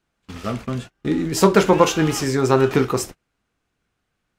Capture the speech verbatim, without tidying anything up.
Zamknąć. I są też poboczne misje związane tylko z tym.